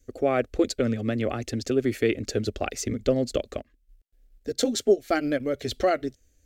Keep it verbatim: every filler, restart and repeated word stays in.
Required points only on menu items, delivery fee and terms apply. See mcdonalds dot com. The TalkSport Fan Network is proudly